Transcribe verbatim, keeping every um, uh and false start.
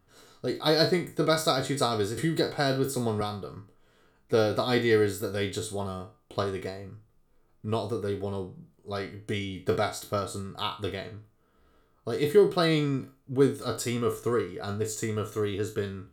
Like, I, I think the best attitude to have is if you get paired with someone random, the, the idea is that they just want to play the game. Not that they want to, like, be the best person at the game. Like, if you're playing with a team of three, and this team of three has been